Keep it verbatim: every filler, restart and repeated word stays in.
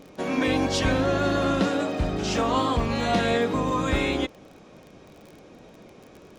Minh chứng cho ngày vui.